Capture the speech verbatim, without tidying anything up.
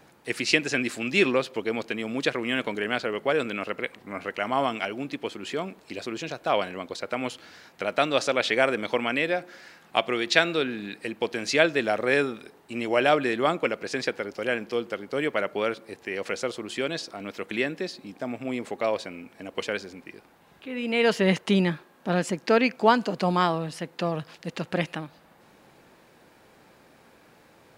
eficientes en difundirlos, porque hemos tenido muchas reuniones con gremiales agropecuarios donde nos, nos reclamaban algún tipo de solución y la solución ya estaba en el banco. O sea, estamos tratando de hacerla llegar de mejor manera, aprovechando el, el potencial de la red inigualable del banco, la presencia territorial en todo el territorio para poder este, ofrecer soluciones a nuestros clientes y estamos muy enfocados en, en apoyar ese sentido. ¿Qué dinero se destina para el sector y cuánto ha tomado el sector de estos préstamos?